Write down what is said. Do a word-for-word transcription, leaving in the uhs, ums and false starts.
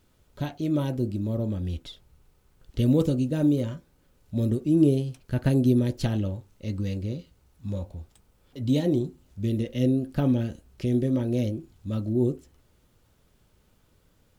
Ka imadho gimoro mamit, tem wuotho gi ngamia mondo ing'e kaka ngima chalo e gwenge moko. Diani bende en kama kembe mang'eny mag wuoth